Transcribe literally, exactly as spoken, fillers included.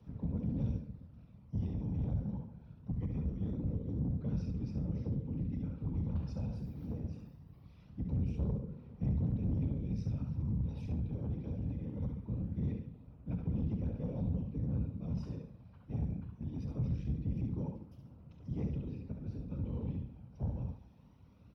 comunidad y el gobierno casi desarrolló políticas públicas basadas en evidencia. Y por eso el contenido de esa formulación teórica tiene que ver con que las políticas que hagamos tengan base en el desarrollo científico, y esto que se está presentando hoy forma